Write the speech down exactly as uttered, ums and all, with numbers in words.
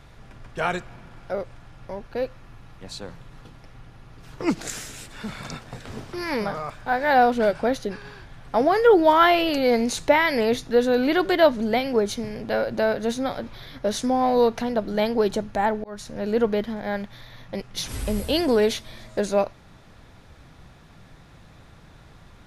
Got it. Oh, okay. Yes, sir. hmm, I got also a question. I wonder why in Spanish there's a little bit of language, and the, the, there's not a small kind of language of bad words, and a little bit, and, and in English there's a